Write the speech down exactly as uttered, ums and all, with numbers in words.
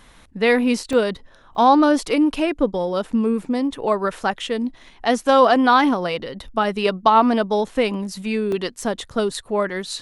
There he stood, almost incapable of movement or reflection, as though annihilated by the abominable things viewed at such close quarters.